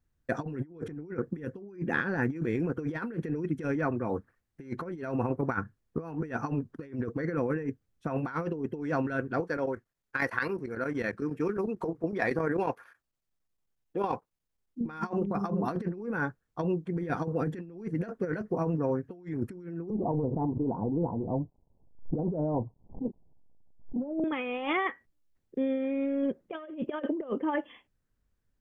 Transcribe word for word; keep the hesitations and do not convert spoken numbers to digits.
Ông là vua trên núi rồi, bây giờ tôi đã là dưới biển mà tôi dám lên trên núi tôi chơi với ông rồi, thì có gì đâu mà không công bằng, đúng không? Bây giờ ông tìm được mấy cái đồ đó đi, xong ông báo với tôi tôi với ông lên đấu tay đôi, ai thắng thì người đó về cưới công chúa, đúng cũng cũng vậy thôi, đúng không? Đúng không? Mà ông ông ở trên núi mà ông bây giờ ông ở trên núi thì đất là đất của ông rồi, tôi vừa chui lên núi của ông rồi sao mà tôi lại với lại với ông, dám chơi không? Nhưng mà um, chơi thì chơi cũng được thôi,